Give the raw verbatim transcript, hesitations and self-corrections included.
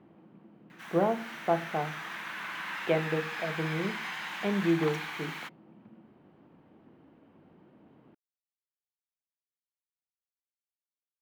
Bras Basah Gambas Avenue and Dido Street.